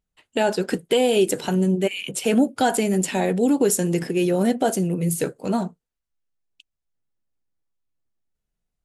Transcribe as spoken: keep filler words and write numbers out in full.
그래가지고 그때 이제 봤는데 제목까지는 잘 모르고 있었는데 그게 연애 빠진 로맨스였구나.